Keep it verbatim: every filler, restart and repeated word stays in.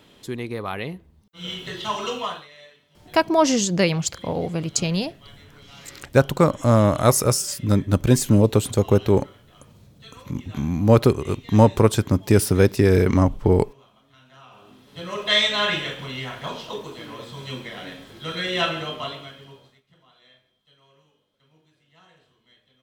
ဆွေးနွေးခဲ့ပါတယ်Как можеш да имаш такова увеличение? Да, тук аз, аз на, на принцип мога точно това, което моето, моят прочет на тия съвети е малко по...